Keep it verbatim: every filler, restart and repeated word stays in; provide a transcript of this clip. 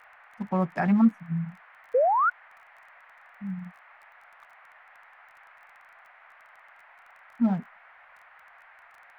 ところってありますよね。うん。はい。